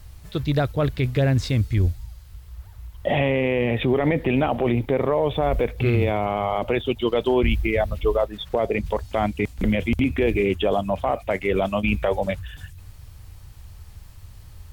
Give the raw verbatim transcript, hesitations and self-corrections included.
ti dà qualche garanzia in più? Eh, sicuramente il Napoli per rosa, perché mm. ha preso giocatori che hanno giocato in squadre importanti in Premier League, che già l'hanno fatta, che l'hanno vinta come